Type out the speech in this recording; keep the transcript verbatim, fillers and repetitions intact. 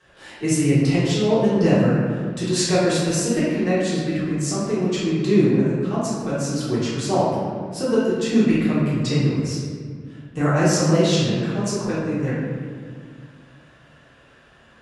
is the intentional endeavor to discover specific connections between something which we do and the consequences which result, so that the two become continuous. Their isolation and consequently their